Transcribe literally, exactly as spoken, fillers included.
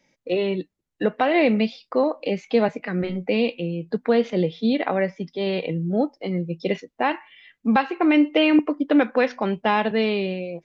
El- lo padre de México es que básicamente eh, tú puedes elegir ahora sí que el mood en el que quieres estar. Básicamente un poquito me puedes contar